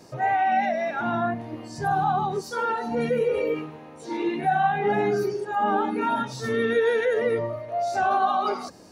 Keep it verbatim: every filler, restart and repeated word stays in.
为爱潇洒地去了人心中有时